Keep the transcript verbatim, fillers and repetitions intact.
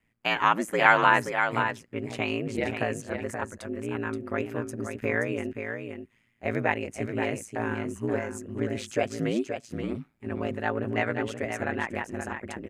And obviously, our lives, our lives have been changed yeah. because yeah. of this opportunity, and I'm grateful to Mister Perry and and everybody at T V S um, who has really stretched me, stretched me in a way that I would have never been stretched had I not gotten this opportunity.